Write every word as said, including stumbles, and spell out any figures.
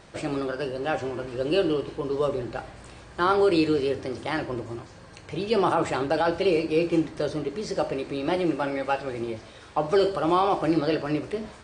விஷயம் பண்ணுங்கிறத கங்காபிஷேகம் பண்ணுறது கங்கையில் கொண்டு போ அப்படின்ட்டா. நாங்கள் ஒரு இருபது இருபத்தஞ்சு கேனை கொண்டு போனோம். பெரிய மகாபிஷேகம் அந்த காலத்திலே எயிட்டீன் தௌசண்ட் ருபீஸுக்கு அப்போ இப்போ இமேஜின் பண்ணி பார்த்து நீங்கள் அவ்வளோ பிரமாதமாக பண்ணி முதல்ல பண்ணிவிட்டு